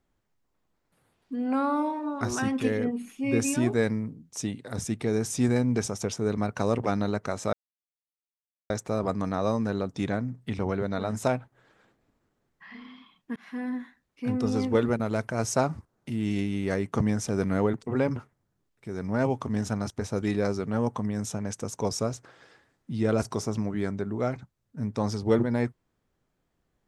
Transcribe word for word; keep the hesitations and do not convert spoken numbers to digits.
No Así manches, que ¿en serio? deciden, sí, así que deciden deshacerse del marcador, van a la casa esta abandonada donde lo tiran y lo vuelven a Ajá, lanzar. ajá, qué Entonces miedo. vuelven a la casa y ahí comienza de nuevo el problema, que de nuevo comienzan las pesadillas, de nuevo comienzan estas cosas y ya las cosas movían de lugar. Entonces vuelven a ir